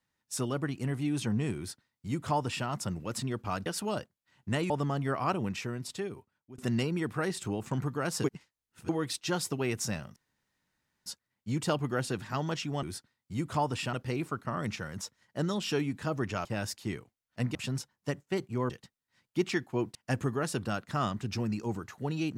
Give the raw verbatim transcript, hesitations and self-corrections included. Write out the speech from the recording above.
Celebrity interviews or news, you call the shots on what's in your pod. Guess what? Now you call them on your auto insurance too, with the Name Your Price tool from Progressive. It works just the way it sounds. You tell Progressive how much you want to use, you call the shot to pay for car insurance, and they'll show you coverage options and options that fit your budget. Get your quote at progressive dot com to join the over twenty-eight